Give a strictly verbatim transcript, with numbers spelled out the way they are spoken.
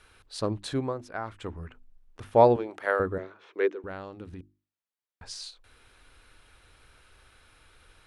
Some two months afterward, the following paragraph made the round of the U S